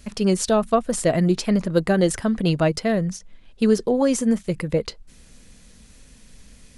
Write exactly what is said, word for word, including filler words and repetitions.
Acting as staff officer and lieutenant of a gunner's company by turns, he was always in the thick of it.